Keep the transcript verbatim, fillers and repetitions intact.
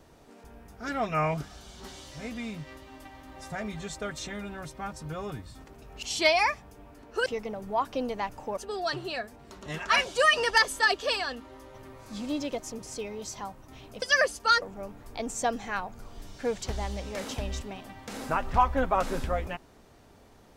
I don't know. Maybe it's time you just start sharing in the responsibilities. Share? Who? You're gonna walk into that court. One here. And I'm I doing the best I can. You need to get some serious help. If it's a response room and somehow prove to them that you're a changed man. Not talking about this right now.